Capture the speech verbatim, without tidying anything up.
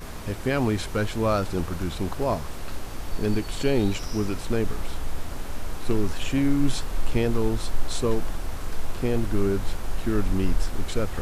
A family specialized in producing cloth and exchanged with its neighbors. So with shoes, candles, soap, canned goods, cured meats, et cetera.